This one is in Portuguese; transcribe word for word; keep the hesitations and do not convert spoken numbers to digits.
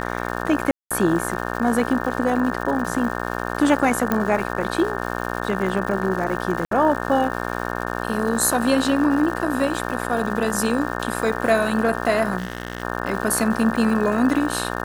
Tem que ter paciência, mas aqui em Portugal é muito bom, sim. Tu já conhece algum lugar aqui pertinho? Já viajou para algum lugar aqui da Europa? Eu só viajei uma única vez para fora do Brasil, que foi para Inglaterra. Eu passei um tempinho em Londres